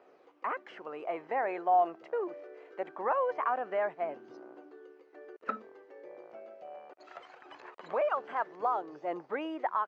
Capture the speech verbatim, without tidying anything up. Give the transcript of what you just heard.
Actually, a very long tooth that grows out of their heads. Whales have lungs and breathe oxygen.